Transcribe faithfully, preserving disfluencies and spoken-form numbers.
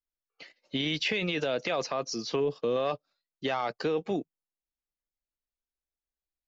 已确立的调查指出和雅各布